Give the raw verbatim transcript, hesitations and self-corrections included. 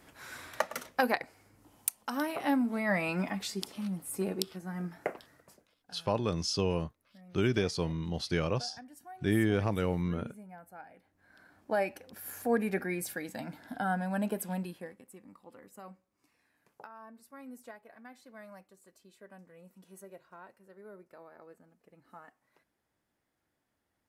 Okay. I am wearing, actually you can't even see it because I'm uh, fallen, så då är det det som måste göras. Det är ju, handlar ju om like forty degrees freezing. Um, and when it gets windy here, it gets even colder. So uh, I'm just wearing this jacket. I'm actually wearing like just a t-shirt underneath in case I get hot, because everywhere we go I always end up getting hot.